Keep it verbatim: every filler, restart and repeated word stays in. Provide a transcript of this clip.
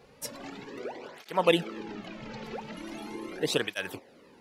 Come on, buddy. This should have been that.